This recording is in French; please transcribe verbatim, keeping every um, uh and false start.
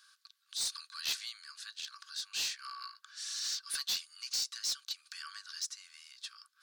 ce dans quoi je vis, mais en fait j'ai l'impression que je suis un... En fait j'ai une excitation qui me permet de rester éveillé, tu vois.